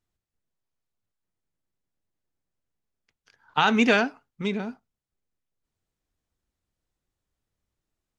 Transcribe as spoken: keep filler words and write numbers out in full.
Ah, mira, mira.